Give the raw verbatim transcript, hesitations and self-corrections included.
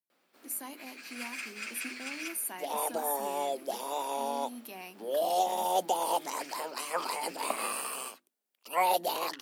The site at Giapi is the earliest site associated with any gang culture.